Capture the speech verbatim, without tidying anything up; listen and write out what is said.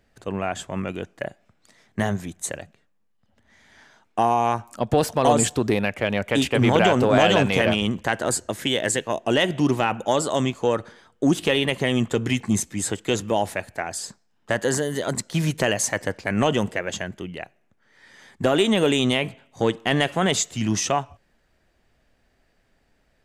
tanulás van mögötte. Nem viccelek. A, a Post Malone az, is tud énekelni a kecske vibrátó ellenére. Nagyon kemény. Tehát az, a, figyelj, ezek a, a legdurvább az, amikor úgy kell énekelni, mint a Britney Spears, hogy közben affektálsz. Tehát ez, ez kivitelezhetetlen. Nagyon kevesen tudják. De a lényeg a lényeg, hogy ennek van egy stílusa,